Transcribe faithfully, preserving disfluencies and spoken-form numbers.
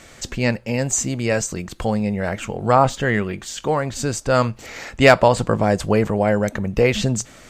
S P N and C B S leagues, pulling in your actual roster, your league's scoring system. The app also provides waiver wire recommendations.